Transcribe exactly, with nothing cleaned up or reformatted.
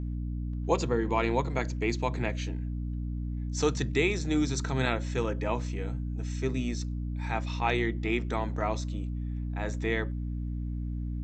What's up, everybody, and welcome back to Baseball Connection. So today's news is coming out of Philadelphia. The Phillies have hired Dave Dombrowski as their